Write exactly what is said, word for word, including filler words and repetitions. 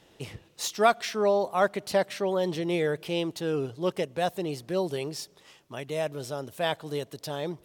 structural architectural engineer came to look at Bethany's buildings. My dad was on the faculty at the time.